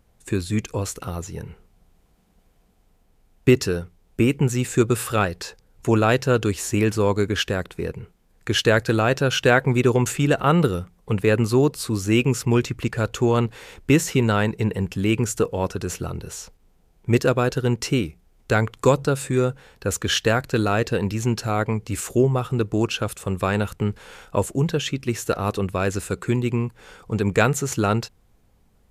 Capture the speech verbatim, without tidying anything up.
für Südostasien. Bitte beten Sie für Befreit, wo Leiter durch Seelsorge gestärkt werden. Gestärkte Leiter stärken wiederum viele andere und werden so zu Segensmultiplikatoren bis hinein in entlegenste Orte des Landes. Mitarbeiterin T. dankt Gott dafür, dass gestärkte Leiter in diesen Tagen die frohmachende Botschaft von Weihnachten auf unterschiedlichste Art und Weise verkündigen und im ganzen Land